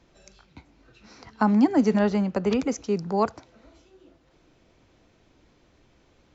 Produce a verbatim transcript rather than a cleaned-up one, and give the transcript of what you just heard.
а мне на день рождения подарили скейтборд